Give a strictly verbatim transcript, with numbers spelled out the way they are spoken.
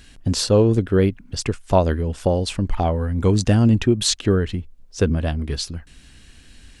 And so the great Mister Fothergill falls from power and goes down into obscurity, said Madame Goesler.